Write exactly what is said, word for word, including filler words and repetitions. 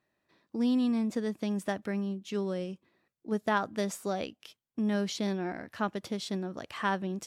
leaning into the things that bring you joy without this like notion or competition of like having